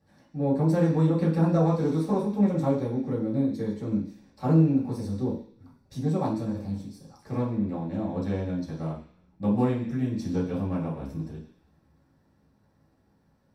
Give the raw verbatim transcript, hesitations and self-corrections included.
뭐 경찰이 뭐 이렇게 이렇게 한다고 하더라도 서로 소통이 좀 잘 되고 그러면은 이제 좀 다른 곳에서도 비교적 안전하게 다닐 수 있어요. 그런 경우네요. 어제는 제가 넘버링 풀린 진짜 여섯 마리라고 말씀드렸죠.